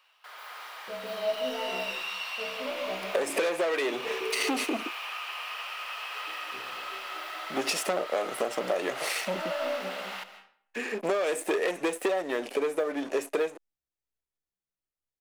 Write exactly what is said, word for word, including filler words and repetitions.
Es tres de abril. De hecho está... Oh, no, estamos en mayo. No, este, es de este año, el tres de abril. Es tres de